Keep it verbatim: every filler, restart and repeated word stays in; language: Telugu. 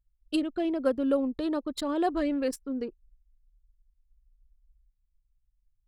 ఇరుకైన గదుల్లో ఉంటే నాకు చాలా భయం వేస్తుంది.